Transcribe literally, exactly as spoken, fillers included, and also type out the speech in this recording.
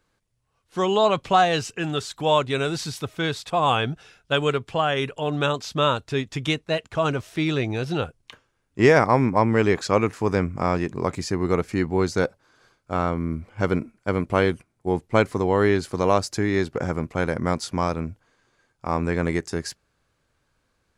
For a lot of players in the squad, you know, this is the first time they would have played on Mount Smart to, to get that kind of feeling, isn't it? Yeah, I'm I'm really excited for them. Uh, like you said, we've got a few boys that um, haven't haven't played, well, have played for the Warriors for the last two years, but haven't played at Mount Smart, and um, they're going to get to experience